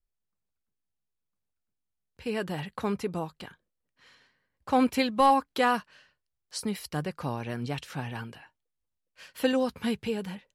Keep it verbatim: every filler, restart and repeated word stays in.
Peder, kom tillbaka. Kom tillbaka, snyftade Karen hjärtskärande. Förlåt mig, Peder.